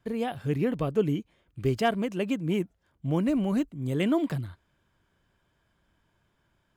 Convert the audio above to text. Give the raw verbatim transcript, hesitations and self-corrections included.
ᱨᱮᱭᱟᱜ ᱦᱟᱹᱨᱭᱟᱹᱲ ᱵᱟᱫᱳᱞᱤ ᱵᱮᱡᱟᱨ ᱢᱮᱫ ᱞᱟᱹᱜᱤᱫ ᱢᱤᱫ ᱢᱚᱱᱮ ᱢᱩᱦᱤᱛ ᱧᱮᱱᱮᱞᱚᱢ ᱠᱟᱱᱟ ᱾